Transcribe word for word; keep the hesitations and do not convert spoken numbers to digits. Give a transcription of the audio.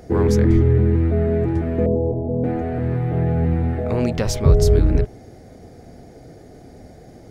Where was I? Only dust mode's moving the